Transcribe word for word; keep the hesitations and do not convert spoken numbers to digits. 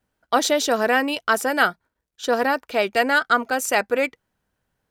अशें शहरांनी आसना, शहरांत खेळटना आमकां सॅपरेट